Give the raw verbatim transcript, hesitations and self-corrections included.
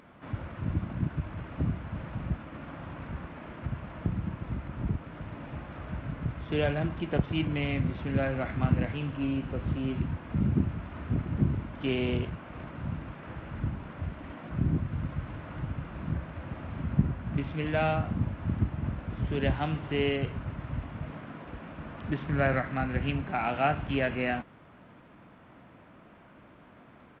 सूरह अल-हम्द की तफसीर में बिस्मिल्लाहिर्रहमानिर्रहीम की तफसीर के बिस्मिल्लाह सूरह हम्द से बिस्मिल्लाहिर्रहमानिर्रहीम का आगाज़ किया गया।